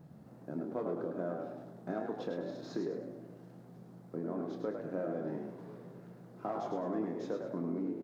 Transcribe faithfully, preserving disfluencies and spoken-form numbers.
and the public will have ample chance to see it. We don't expect to have any housewarming except when we